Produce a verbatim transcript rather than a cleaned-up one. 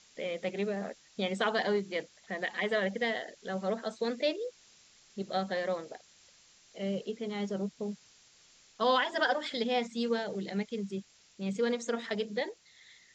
تجربة يعني صعبة قوي بجد. فلا، عايزة بعد كده لو هروح أسوان تاني يبقى طيران بقى. آه، ايه تاني عايزة اروحه؟ اه، عايزة بقى اروح اللي هي سيوة والأماكن دي. يعني سيوة نفسي اروحها جدا.